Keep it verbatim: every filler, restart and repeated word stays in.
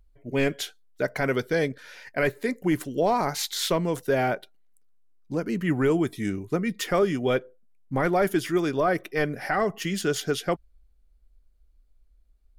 went, that kind of a thing. And I think we've lost some of that. Let me be real with you. Let me tell you what my life is really like and how Jesus has helped